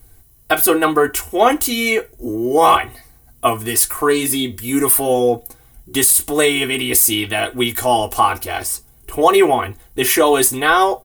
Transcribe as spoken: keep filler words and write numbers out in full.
Episode number twenty-one of this crazy, beautiful display of idiocy that we call a podcast. twenty-one. The show is now